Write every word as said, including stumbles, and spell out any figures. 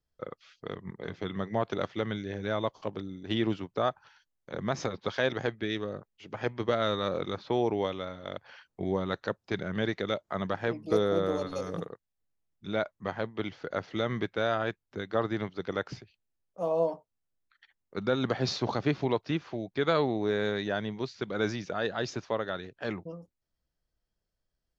في في مجموعة الأفلام اللي ليها علاقة بالهيروز وبتاع. مثلا تخيل بحب إيه بقى؟ مش بحب بقى لا لا ثور ولا ولا كابتن أمريكا، لا أنا بحب بلاك ويدو ولا ايه؟ آه، لا بحب الأفلام بتاعة جاردين اوف ذا جالاكسي. اه. ده اللي بحسه خفيف ولطيف وكده، ويعني بص تبقى لذيذ، عاي- عايز تتفرج عليه حلو.